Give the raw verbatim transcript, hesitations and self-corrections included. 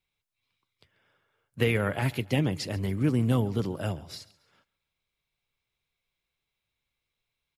They are academics and they really know little else.